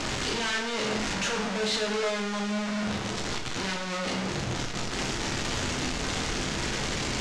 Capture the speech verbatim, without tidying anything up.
Yani çok başarılı olmanın, yani